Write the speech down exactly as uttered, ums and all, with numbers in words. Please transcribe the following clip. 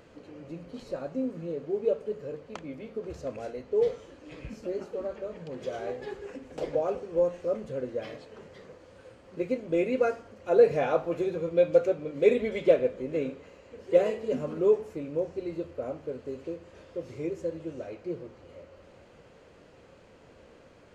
जिनकी शादी हुई है वो भी अपने घर की बीवी को भी संभाले तो स्ट्रेस थोड़ा कम हो जाए, बॉल भी बहुत कम झड़ जाए। लेकिन मेरी बात अलग है, आप पूछेंगे तो फिर मैं मतलब मेरी बीवी क्या करती नहीं, क्या है कि हम लोग फिल्मों के लिए जब काम करते थे तो ढेर सारी जो लाइटें होती हैं